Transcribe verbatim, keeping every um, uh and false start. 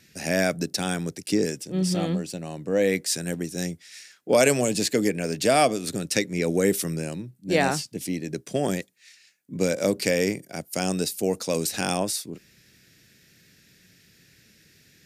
have the time with the kids in mm-hmm. the summers and on breaks and everything. Well, I didn't want to just go get another job. It was going to take me away from them. And yeah. That's defeated the point. But okay, I found this foreclosed house.